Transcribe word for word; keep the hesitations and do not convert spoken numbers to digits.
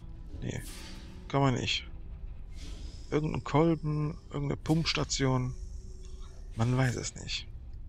Nee, kann man nicht. Irgendein Kolben, irgendeine Pumpstation. Man weiß es nicht.